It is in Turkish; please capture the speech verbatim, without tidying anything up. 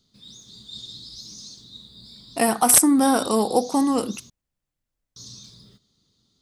Eee, aslında o o konu